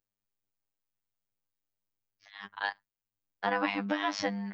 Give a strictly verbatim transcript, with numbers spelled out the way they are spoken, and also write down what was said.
أ أنا باحبها عشان